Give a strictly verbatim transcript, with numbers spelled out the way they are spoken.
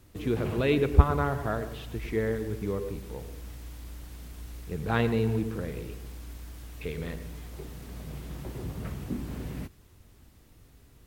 that you have laid upon our hearts to share with your people. In thy name we pray. Amen.